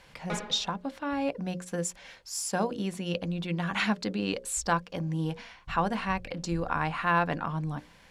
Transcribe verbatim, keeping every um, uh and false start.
because Shopify makes this so easy and you do not have to be stuck in the how the heck do I have an online